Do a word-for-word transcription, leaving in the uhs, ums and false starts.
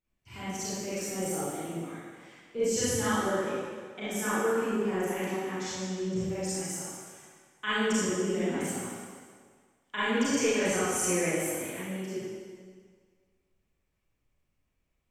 tends to fix myself anymore. It's just not working. And it's not working because I don't actually need to fix myself. I need to believe in myself. I need to take myself seriously. I need to